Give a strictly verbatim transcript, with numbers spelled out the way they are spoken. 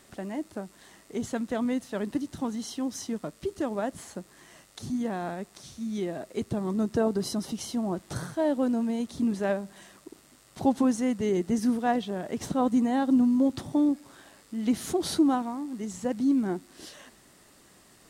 planète. Et ça me permet de faire une petite transition sur Peter Watts, qui, a, qui est un auteur de science-fiction très renommé, qui nous a proposé des, des ouvrages extraordinaires, nous montrant les fonds sous-marins, les abîmes